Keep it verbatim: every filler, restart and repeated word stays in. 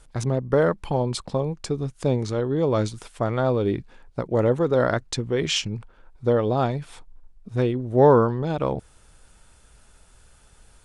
As my bare palms clung to the things, I realized with finality that whatever their activation, their life, they were metal.